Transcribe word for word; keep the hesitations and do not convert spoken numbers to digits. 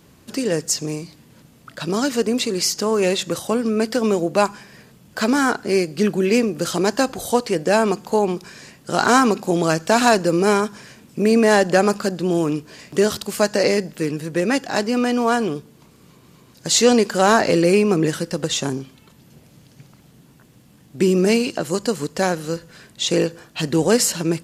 חשבתי לעצמי, כמה רבדים של היסטוריה יש בכל מטר מרובע, כמה אה, גלגולים וכמה תהפוכות ידע המקום, ראה המקום, ראתה האדמה מימי האדם הקדמון, דרך תקופת העדן, ובאמת עד ימינו אנו. השיר נקרא אלי ממלכת הבשן. בימי אבות אבותיו של הדורס המק